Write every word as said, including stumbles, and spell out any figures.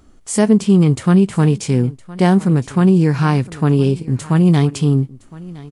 seventeen in twenty twenty-two, down from a twenty-year high of twenty-eight in twenty nineteen.